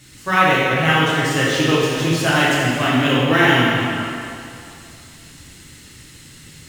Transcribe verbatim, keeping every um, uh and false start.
Friday, McAllister said she hopes the two sides can find middle ground